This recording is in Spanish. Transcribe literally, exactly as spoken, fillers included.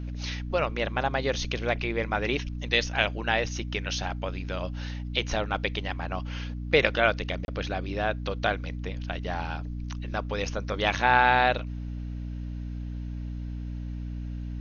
Bueno, mi hermana mayor sí que es verdad que vive en Madrid, entonces alguna vez sí que nos ha podido echar una pequeña mano, pero claro, te cambia pues la vida totalmente, o sea, ya no puedes tanto viajar.